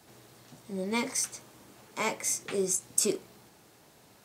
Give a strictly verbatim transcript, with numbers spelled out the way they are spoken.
and the next x is two.